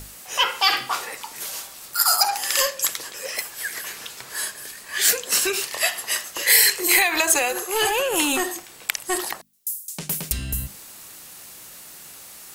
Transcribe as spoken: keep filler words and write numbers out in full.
Jävla söt. Hej!